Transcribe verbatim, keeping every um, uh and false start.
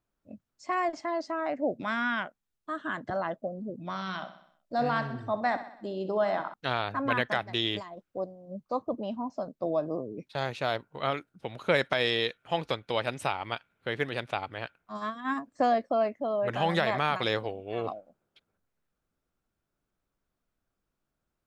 ใช่ใช่ใช่ถูกมากถ้าหารกันหลายคนถูกมากแล้วอืร้านเขาแบมบดีด้วยอ่ะอ่าถ้าบรมากันแบบรยากาศดีหลายคนก็คือมีห้องส่วนตัวเลยใช่ใช่เอาผมเคยไปห้องส่วนตัวชั้นสามอ่ะเคยขึ้นไปชั้นสามไหมฮะอ่าเคยเคยเคยมันห้องใหญ่ตอนนั้นแบบมากเลยโห หนักสุดเก่า